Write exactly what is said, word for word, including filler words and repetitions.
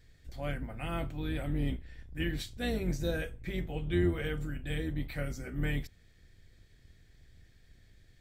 play Monopoly. I mean, there's things that people do every day because it makes